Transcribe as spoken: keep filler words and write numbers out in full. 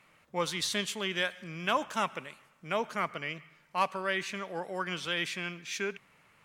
was essentially that no company, no company, operation, or organization should